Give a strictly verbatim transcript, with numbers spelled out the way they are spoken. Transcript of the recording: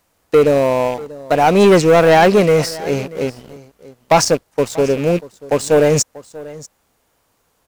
pero para mí ayudarle a alguien es, es, es pasa por sobre, por sobre